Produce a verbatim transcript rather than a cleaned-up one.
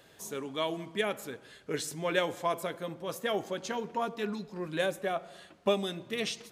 Se rugau în piață, își smoleau fața când posteau, făceau toate lucrurile astea pământești